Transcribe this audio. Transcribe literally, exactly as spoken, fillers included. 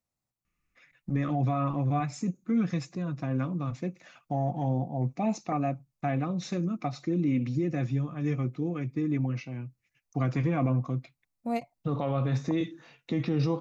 Mais on va, on va assez peu rester en Thaïlande. En fait, on, on- on passe par la Thaïlande seulement parce que les billets d'avion aller-retour étaient les moins chers pour atterrir à Bangkok. Ouais. Donc, on va rester quelques jours